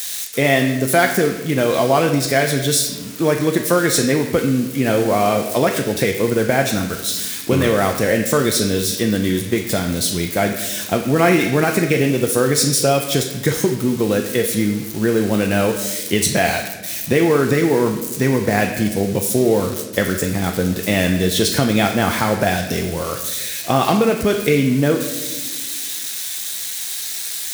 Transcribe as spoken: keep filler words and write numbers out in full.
And the fact that, you know, a lot of these guys are just, like, look at Ferguson. They were putting, you know, uh, electrical tape over their badge numbers when mm-hmm. they were out there. And Ferguson is in the news big time this week. I, I we're not we're not going to get into the Ferguson stuff. Just go Google it if you really want to know. It's bad. They were they were they were bad people before everything happened, and it's just coming out now how bad they were. Uh, I'm going to put a note.